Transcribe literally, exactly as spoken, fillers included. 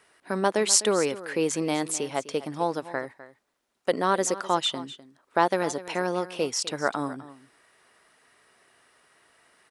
Her mother's story of Crazy Nancy had taken hold of her, but not as a caution, rather as a parallel case to her own.